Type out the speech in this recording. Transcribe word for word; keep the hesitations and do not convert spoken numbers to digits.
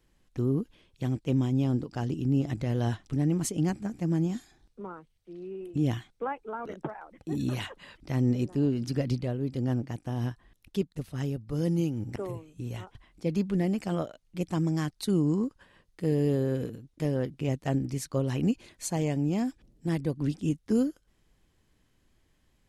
Itu yang temanya untuk kali ini adalah, Bu Nani masih ingat tak temanya? Masih. Iya. Black, loud and proud. Iya. Dan itu juga didahului dengan kata keep the fire burning. Iya. Jadi Bu Nani, kalau kita mengacu ke kegiatan di sekolah ini, sayangnya Nadok Week itu